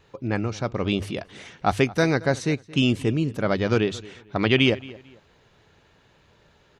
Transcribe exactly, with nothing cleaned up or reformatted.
na nosa provincia. Afectan a case quince mil traballadores, a maioría